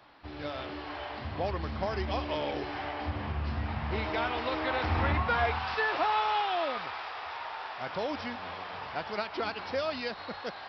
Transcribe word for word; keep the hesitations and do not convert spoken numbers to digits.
Uh, Walter McCarty, uh-oh. He got a look at a three, makes it home! I told you. That's what I tried to tell you.